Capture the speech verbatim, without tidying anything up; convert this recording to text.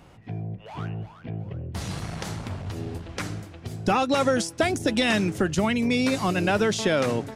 Dog lovers, thanks again for joining me on another show.